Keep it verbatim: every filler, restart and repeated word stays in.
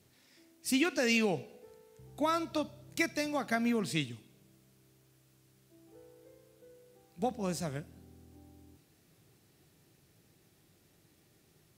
Si yo te digo, ¿cuánto, qué tengo acá en mi bolsillo? Vos podés saber.